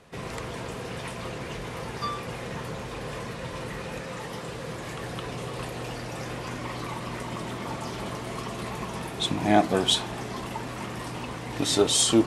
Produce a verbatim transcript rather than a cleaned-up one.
Some antlers. This is a super